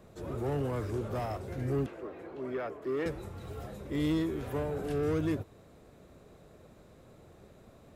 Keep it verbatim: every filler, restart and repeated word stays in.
Vão ajudar muito o I A T e vão, o ele